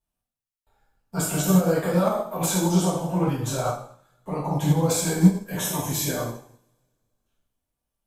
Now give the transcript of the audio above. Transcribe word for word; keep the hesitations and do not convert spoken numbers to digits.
Després d'una dècada, el seu ús es va popularitzar, però continua sent extraoficial.